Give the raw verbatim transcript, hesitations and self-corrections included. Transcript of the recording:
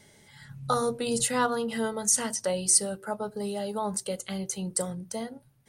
I'll be travelling home on Saturday, so probably I won't get anything done then.